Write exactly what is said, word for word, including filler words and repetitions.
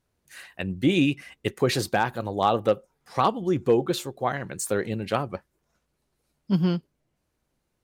And B, it pushes back on a lot of the probably bogus requirements that are in a Java. Mm-hmm.